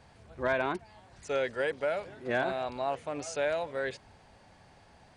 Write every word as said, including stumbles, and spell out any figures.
Right on. It's a great boat. Yeah. Um, a lot of fun to sail. Very